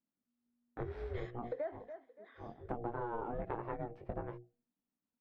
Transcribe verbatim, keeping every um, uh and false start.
بجد. طب انا اقول لك على حاجه، انت كده